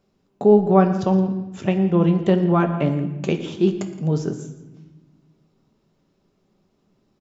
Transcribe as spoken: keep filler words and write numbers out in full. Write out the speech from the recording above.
Koh Guan Song, Frank Dorrington Ward, and Catchick Moses.